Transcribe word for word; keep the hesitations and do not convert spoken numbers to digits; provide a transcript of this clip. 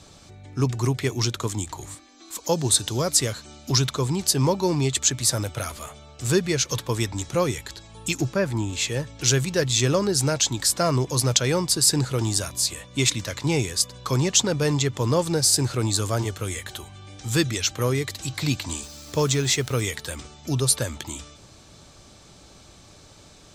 lub grupie użytkowników. W obu sytuacjach użytkownicy mogą mieć przypisane prawa. Wybierz odpowiedni projekt i upewnij się, że widać zielony znacznik stanu oznaczający synchronizację. Jeśli tak nie jest, konieczne będzie ponowne zsynchronizowanie projektu. Wybierz projekt i kliknij Podziel się projektem. Udostępnij.